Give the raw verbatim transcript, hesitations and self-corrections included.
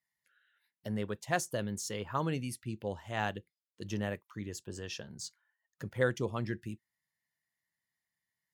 And they would test them and say, how many of these people had the genetic predispositions compared to one hundred people?